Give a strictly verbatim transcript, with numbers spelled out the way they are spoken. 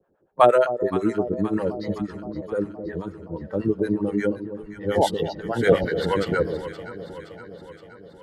para que el hijo hermano montándote en un avión,